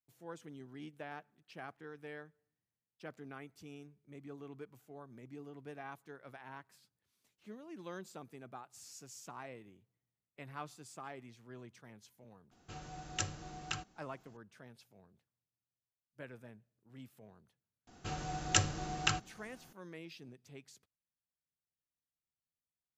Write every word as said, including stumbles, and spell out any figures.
for us when you read that chapter there, chapter nineteen, maybe a little bit before, maybe a little bit after of Acts. You really learn something about society and how society's really transformed. I like the word transformed better than reformed. The transformation that takes place